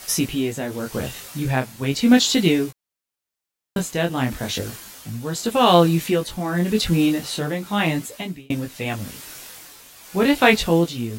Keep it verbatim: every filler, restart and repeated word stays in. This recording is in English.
C P As I work with, you have way too much to do, plus deadline pressure, and worst of all, you feel torn between serving clients and being with family. What if I told you